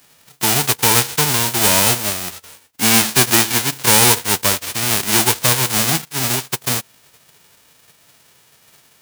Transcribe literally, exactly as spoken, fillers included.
toda colecionando álbum e C Ds de vitrola que meu pai tinha, e eu gostava muito de música com